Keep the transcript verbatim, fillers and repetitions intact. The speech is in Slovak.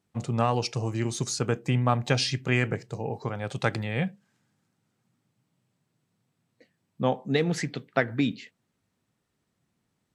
mám tú nálož toho vírusu v sebe, tým mám ťažší priebeh toho ochorenia. To tak nie je? No, nemusí to tak byť.